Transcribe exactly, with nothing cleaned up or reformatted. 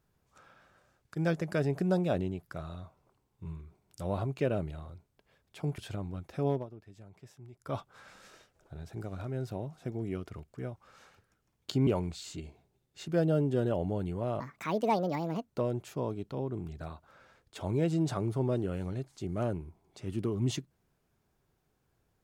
끝날 때까지는 끝난 게 아니니까 음, 너와 함께라면 청춘을 한번 태워봐도 되지 않겠습니까? 라는 생각을 하면서 세 곡 이어 들었고요. 김영씨, 십여 년 전에 어머니와 아, 가이드가 있는 여행을 했던 추억이 떠오릅니다. 정해진 장소만 여행을 했지만 제주도 음식